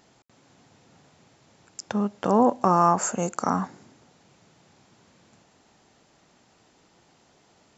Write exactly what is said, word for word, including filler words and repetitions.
тото африка